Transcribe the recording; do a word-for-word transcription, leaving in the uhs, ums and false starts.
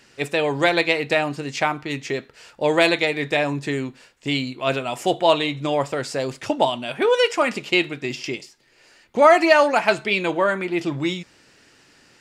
If they were relegated down to the Championship or relegated down to the, I don't know, Football League North or South. Come on now. Who are they trying to kid with this shit? Guardiola has been a wormy little wee.